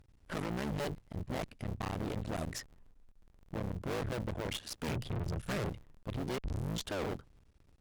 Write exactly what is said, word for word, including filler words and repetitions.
Cover my head and neck and body and legs. When the boy heard the horse speak, he was afraid, but he did as he was told.